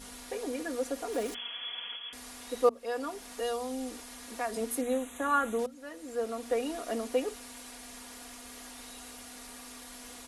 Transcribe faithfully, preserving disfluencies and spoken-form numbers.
Bem-vinda, você também. Tipo, eu não... Eu, a gente se viu, sei lá, duas vezes. Eu não tenho... Eu não tenho...